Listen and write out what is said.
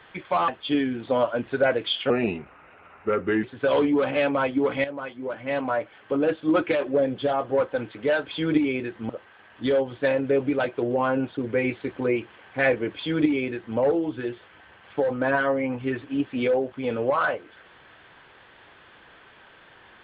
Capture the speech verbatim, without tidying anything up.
find Jews on to that extreme. That they say, oh, you a Hamite, you a Hamite, you a Hamite. But let's look at when Jah brought them together, repudiated, you know what I'm saying? They'll be like the ones who basically had repudiated Moses for marrying his Ethiopian wife.